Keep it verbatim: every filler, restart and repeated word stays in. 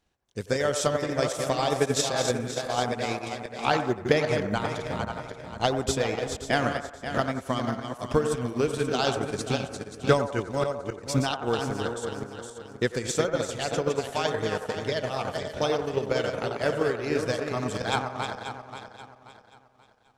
If they are something like five and seven, five and eight, I would beg him not to come. I would say, Aaron, coming from a person who lives and dies with his team, don't do it. It's not worth the risk. If they start to catch a little fire here, if they get hot, if they play a little better, however it is that comes about,